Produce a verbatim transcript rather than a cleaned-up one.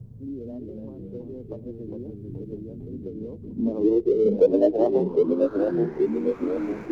liberales más de paquetería, que serían interior, mejor